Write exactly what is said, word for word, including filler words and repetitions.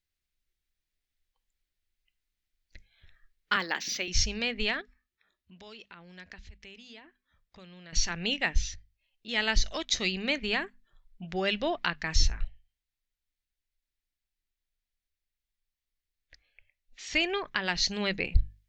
A las seis y media voy a una cafetería con unas amigas y a las ocho y media vuelvo a casa. Ceno a las nueve.